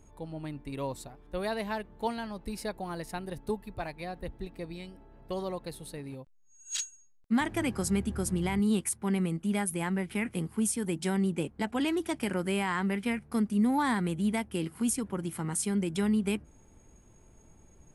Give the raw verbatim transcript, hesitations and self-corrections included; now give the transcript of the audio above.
como mentirosa. Te voy a dejar con la noticia con Alessandra Stucchi para que ella te explique bien todo lo que sucedió. Marca de cosméticos Milani expone mentiras de Amber Heard en juicio de Johnny Depp. La polémica que rodea a Amber Heard continúa a medida que el juicio por difamación de Johnny Depp